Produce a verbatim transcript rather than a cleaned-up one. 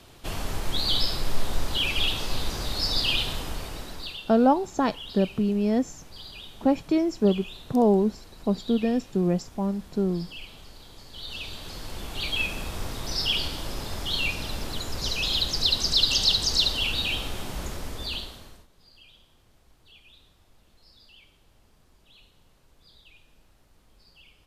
Alongside the premiers, questions will be posed for students to respond to.